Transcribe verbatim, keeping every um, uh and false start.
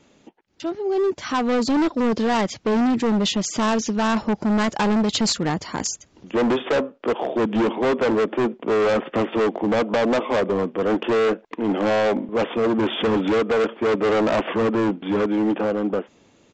شما فکر می‌کنید توازن قدرت بین جنبش سبز و حکومت الان به چه صورت هست؟ جنبش سبز به خودی خود البته از پس حکومت بر نخواهد آمد، برای اینکه اینها وسایل بسیار زیاد در اختیار دارن، افراد زیادی رو میتونن بس